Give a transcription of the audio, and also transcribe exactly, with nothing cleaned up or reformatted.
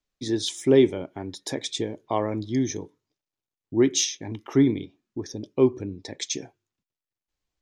The cheese's flavor and texture are unusual, rich and creamy with an open texture.